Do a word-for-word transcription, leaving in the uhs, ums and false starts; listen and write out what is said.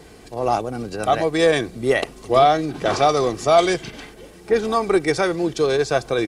Hola, buenas noches, Andrés. ¿Estamos bien? Bien. Juan Casado González, que es un hombre que sabe mucho de esas tradiciones.